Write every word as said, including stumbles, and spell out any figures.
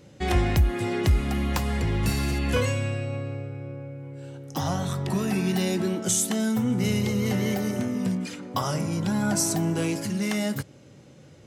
Ақ көйлегің үстіңде, айнасыңдай тілек.